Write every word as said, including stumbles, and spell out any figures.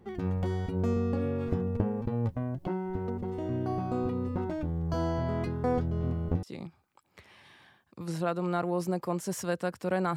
Vzhľadom na rôzne konce sveta, ktoré